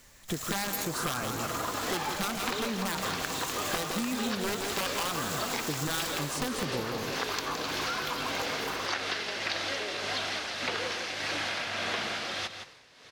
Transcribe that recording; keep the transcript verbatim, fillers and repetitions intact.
To craft society, it constantly happens that he who works for honor is not insensible.